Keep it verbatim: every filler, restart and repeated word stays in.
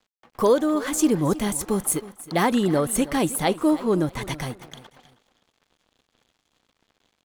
公道を走るモータースポーツ、ラリーの世界最高峰の戦い。